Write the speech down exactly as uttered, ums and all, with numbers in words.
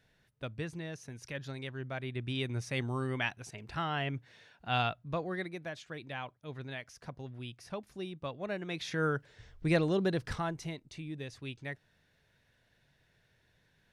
the business and scheduling everybody to be in the same room at the same time. Uh, but we're going to get that straightened out over the next couple of weeks, hopefully. But wanted to make sure we got a little bit of content to you this week. Next.